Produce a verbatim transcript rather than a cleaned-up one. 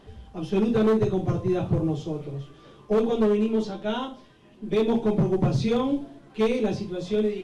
absolutamente compartidas por nosotros. Hoy cuando venimos acá, vemos con preocupación que la situación es